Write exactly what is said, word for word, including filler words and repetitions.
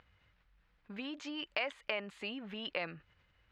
we G S N C we M